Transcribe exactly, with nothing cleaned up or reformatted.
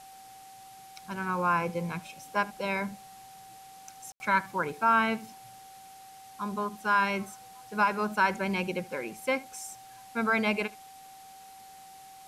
I don't know why I did an extra step there. Subtract forty-five on both sides. Divide both sides by negative thirty-six. Remember, a negative